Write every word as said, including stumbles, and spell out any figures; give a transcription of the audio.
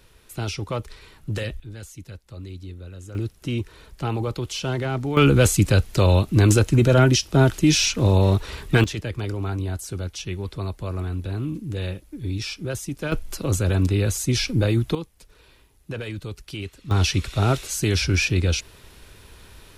de veszített a négy évvel ezelőtti támogatottságából, veszített a Nemzeti Liberális Párt is, a Mentsétek meg Romániát szövetség ott van a parlamentben, de ő is veszített, az er em dé es is bejutott, de bejutott két másik párt, szélsőséges